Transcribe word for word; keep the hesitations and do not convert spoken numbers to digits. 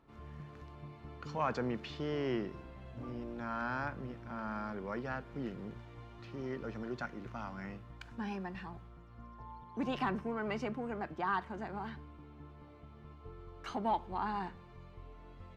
เขาอาจจะมีพี่มีน้ามีอาหรือว่าญาติผู้หญิงที่เรายังไม่รู้จักอีกหรือเปล่าไงไม่มันเท่าวิธีการพูดมันไม่ใช่พูดกันแบบญาติเข้าใจปะเขาบอกว่า